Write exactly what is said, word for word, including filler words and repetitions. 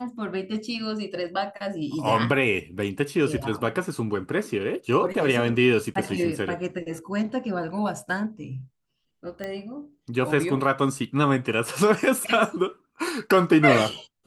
por veinte chivos y tres vacas y, y ya. Hombre, veinte chivos y tres Ya. vacas es un buen precio, ¿eh? Yo Por te habría eso, vendido, si te para soy que, para sincero. que te des cuenta que valgo bastante. ¿No te digo? Yo ofrezco un Obvio. ratoncito. No, mentiras, eso estás Continúa.